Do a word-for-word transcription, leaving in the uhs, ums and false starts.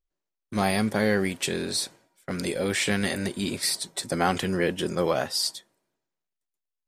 My empire reaches from the ocean in the east to the mountain ridge in the west.